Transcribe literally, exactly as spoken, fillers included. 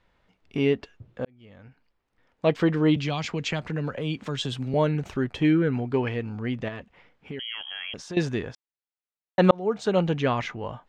it again. I'd like for you to read Joshua chapter number eight, verses one through two, and we'll go ahead and read that here. It says this, "And the Lord said unto Joshua,